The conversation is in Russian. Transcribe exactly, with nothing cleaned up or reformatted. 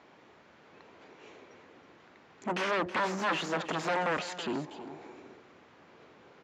Джой, пиздишь завтра Заморский.